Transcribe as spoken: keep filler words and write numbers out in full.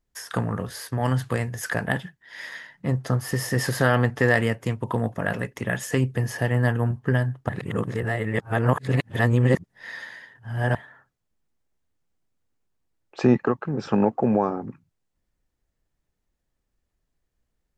como los monos pueden escalar. Entonces eso solamente daría tiempo como para retirarse y pensar en algún plan para lo que da el balón del anime. Ahora, Sí, creo que me sonó como a